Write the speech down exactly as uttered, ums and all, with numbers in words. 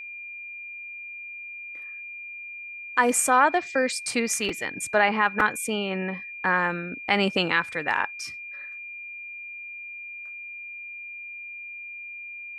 I saw the first two seasons, but I have not seen um, anything after that.